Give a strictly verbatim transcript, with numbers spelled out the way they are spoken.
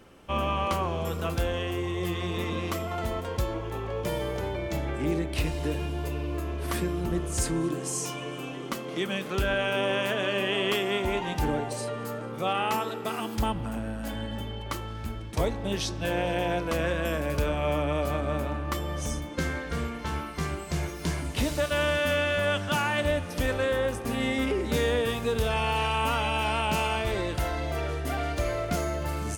Ihre Kinder füllen mit Zures, immer klein und groß, weil bei Mama freut mich schneller aus. Kinder heiret will es die Jüngerei,